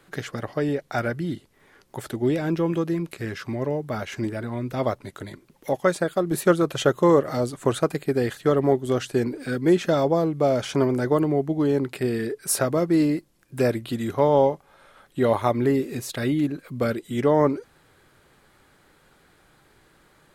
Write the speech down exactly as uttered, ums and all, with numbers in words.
کشورهای عربی گفتگوی انجام دادیم که شما را به شنیدن آن دعوت میکنیم. آقای صیقل بسیار زیاد تشکر از فرصتی که در اختیار ما گذاشتین. میشه اول به شنوندگان ما بگوین که سبب درگیری ها یا حمله اسرائیل بر ایران